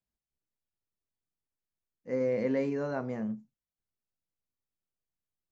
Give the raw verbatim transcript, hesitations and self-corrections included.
Eh, he leído Damián.